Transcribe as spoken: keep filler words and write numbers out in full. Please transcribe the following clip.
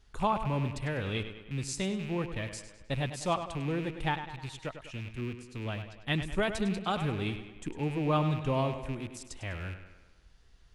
caught momentarily in the same vortex that had sought to lure the cat to destruction through its delight, and threatened utterly to overwhelm the dog through its terror.